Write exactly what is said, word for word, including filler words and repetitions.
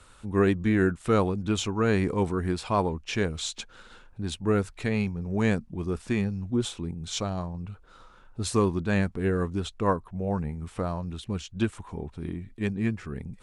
Gray beard fell in disarray over his hollow chest, and his breath came and went with a thin whistling sound, as though the damp air of this dark morning found as much difficulty in entering